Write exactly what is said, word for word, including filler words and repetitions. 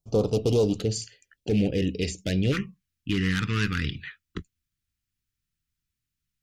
autor de periódicos como El Español y Eduardo de Baena.